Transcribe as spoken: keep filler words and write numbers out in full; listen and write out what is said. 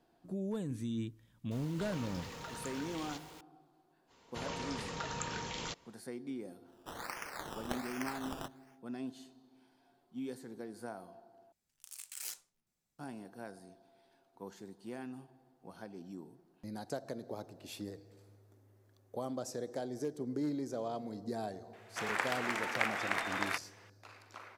kuenzi muungano. Kusainiwa kwa hati hizi kutasaidia kujenga imani wananchi juu ya serikali zao, fanya kazi kwa ushirikiano wa hali ya juu. Ninataka nikuhakikishie kwamba serikali zetu mbili za awamu ijayo, serikali za Chama cha Mapinduzi,